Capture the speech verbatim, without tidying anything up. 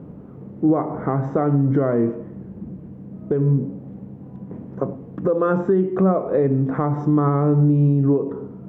Wak Hassan Drive, Tem- Temasek Club and Tasmania Road.